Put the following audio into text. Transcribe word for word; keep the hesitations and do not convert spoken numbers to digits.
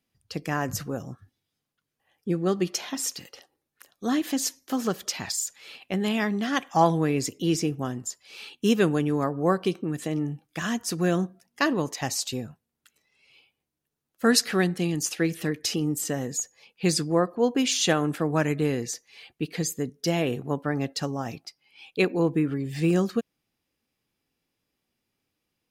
to God's will. You will be tested. Life is full of tests, and they are not always easy ones. Even when you are working within God's will, God will test you. First Corinthians three thirteen says, His work will be shown for what it is, because the day will bring it to light. It will be revealed with